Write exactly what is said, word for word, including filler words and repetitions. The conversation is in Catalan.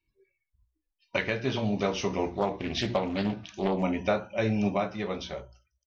Aquest és el model sobre el qual principalment la humanitat ha innovat i avançat.